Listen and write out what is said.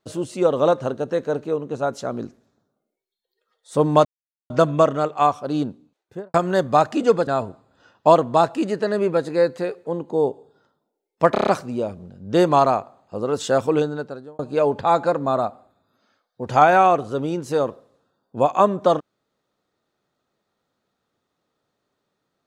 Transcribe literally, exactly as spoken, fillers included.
جاسوسی اور غلط حرکتیں کر کے ان کے ساتھ شامل تھے۔ ثم دمرنا الآخرین، پھر ہم نے باقی جو بچا ہو اور باقی جتنے بھی بچ گئے تھے ان کو پٹ رکھ دیا، ہم نے دے مارا۔ حضرت شیخ الہند نے ترجمہ کیا اٹھا کر مارا، اٹھایا اور زمین سے، اور وَأَمْطَرْنَا